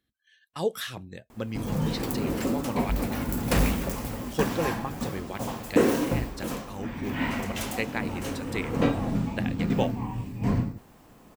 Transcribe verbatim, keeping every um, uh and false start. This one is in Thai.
เอาท์คัมเนี่ยมันมีความไม่ชัดเจนว่ามันวัดอะไรคนก็เลยมักจะไปวัดกันแค่จากเอาท์พุตมันใกล้ๆเห็นชัดเจนแต่อย่างที่บอก